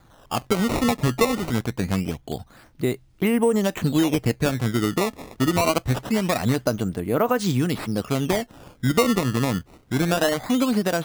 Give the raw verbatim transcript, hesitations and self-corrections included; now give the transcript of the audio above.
압도했으나 결정을 못했던 경기였고, 이제 일본이나 중국에게 대표한 선수들도 우리나라가 베스트 멤버는 아니었다는 점들 여러 가지 이유는 있습니다. 그런데 이번 경기는 우리나라의 황금 세대라